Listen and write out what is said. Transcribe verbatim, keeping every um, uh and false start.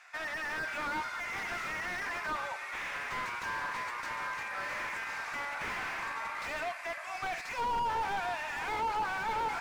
Quiero que tú me quieras.